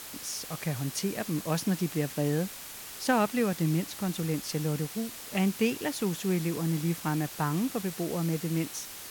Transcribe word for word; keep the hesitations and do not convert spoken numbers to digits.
og kan håndtere dem, også når de bliver vrede, så oplever demenskonsulent Charlotte Ruh, at en del af sosu-eleverne ligefrem er bange for beboere med demens,